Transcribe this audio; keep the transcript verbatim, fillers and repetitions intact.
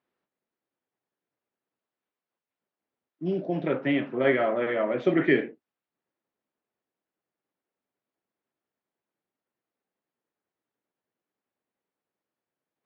Um contratempo, legal, legal. É sobre o quê?